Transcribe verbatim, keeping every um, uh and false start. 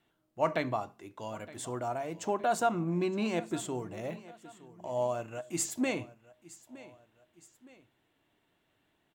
बहुत टाइम बाद एक और एपिसोड आ रहा है, छोटा सा मिनी एपिसोड है और इसमें इसमें